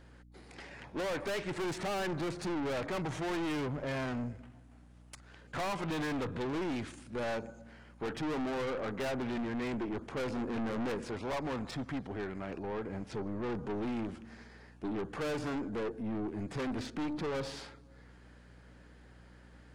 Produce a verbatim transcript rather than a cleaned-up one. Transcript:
Lord, thank you for this time just to uh, come before you and confident in the belief that where two or more are gathered in your name, that you're present in their midst. There's a lot more than two people here tonight, Lord, and so we really believe that you're present, that you intend to speak to us,